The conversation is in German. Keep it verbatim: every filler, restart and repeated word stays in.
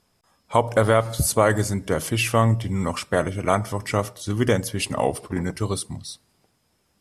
Haupterwerbszweige sind der Fischfang, die nur noch spärliche Landwirtschaft sowie der inzwischen aufblühende Tourismus.